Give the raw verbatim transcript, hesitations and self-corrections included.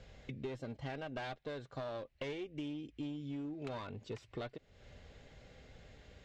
This antenna adapter is called A D E U one. Just plug it.